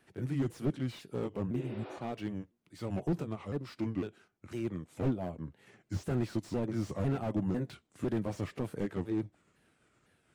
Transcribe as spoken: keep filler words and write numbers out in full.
Wenn wir jetzt wirklich äh, beim Mini-Charging, ich sag mal, unter einer halben Stunde reden, vollladen, ist dann nicht sozusagen dieses eine Argument für den Wasserstoff-L K W